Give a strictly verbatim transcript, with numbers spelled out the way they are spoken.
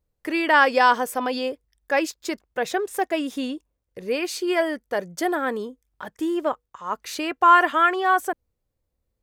क्रीडायाः समये कैश्चित् प्रशंसकैः रेशियल् तर्जनानि अतीव आक्षेपार्हाणि आसन्।